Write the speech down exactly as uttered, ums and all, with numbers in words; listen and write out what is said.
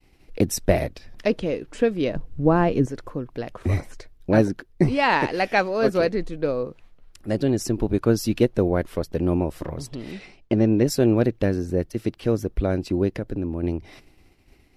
It's bad. Okay, trivia. Why is it called Black Frost? Why is it? Yeah, like I've always okay. wanted to know. That one is simple because you get the white frost, the normal frost. Mm-hmm. And then this one, what it does is that if it kills the plants, you wake up in the morning,